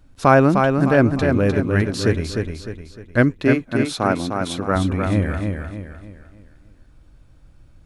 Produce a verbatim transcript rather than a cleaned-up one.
Silent, silent and empty, empty lay the great city, city, city, city. Empty, empty and silent, silent the surrounding air. air.